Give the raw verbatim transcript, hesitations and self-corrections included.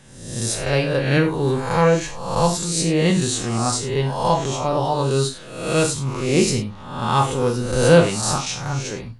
say that medical will encourage officers in the industry must be occupied the holidays earth from creating afterwards and earning such country.